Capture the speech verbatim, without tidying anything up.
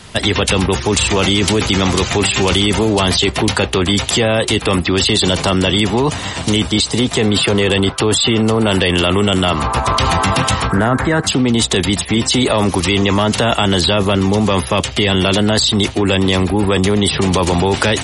efatra amby roapolo sy roa arivo, dimy amby roapolo sy roa arivo ho an'ny sekoly katolika eto amin'ny diocèse n'Antananarivo. Ny distrika misionneran'i Tosino nandray ny lanonana. Nampiatso ministra vitsivitsy ao amin'ny gouvernemanta anazava ny momba ny fampitehan'ny lalana sy ny olan'ny angovany eo ny solombavam-bahoaka